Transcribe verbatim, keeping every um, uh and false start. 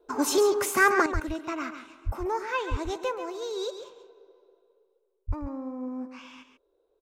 干し肉さんまいくれたらこの牌あげてもいい？うーん